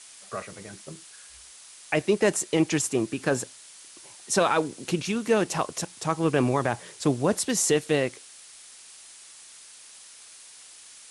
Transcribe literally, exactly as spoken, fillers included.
brush up against them. I think that's interesting because, so I, could you go tell, t- talk a little bit more about, so what specific